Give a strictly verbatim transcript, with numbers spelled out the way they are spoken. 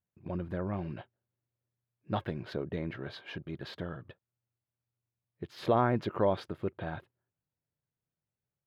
one of their own. Nothing so dangerous should be disturbed. It slides across the footpath.